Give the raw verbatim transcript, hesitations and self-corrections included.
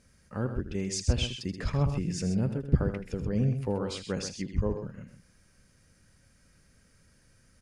Arbor Day Specialty Coffee is another part of the Rainforest Rescue Program.